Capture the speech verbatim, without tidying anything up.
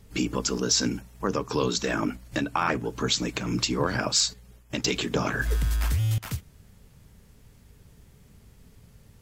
people to listen or they'll close down, and I will personally come to your house and take your daughter.